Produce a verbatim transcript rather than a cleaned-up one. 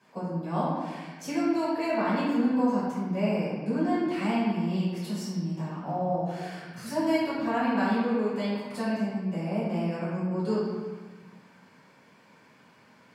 거든요. 지금도 꽤 많이 부는 것 같은데 눈은 다행히 그쳤습니다. 어, 부산에 또 바람이 많이 불고 있다니 걱정이 되는데 네, 여러분 모두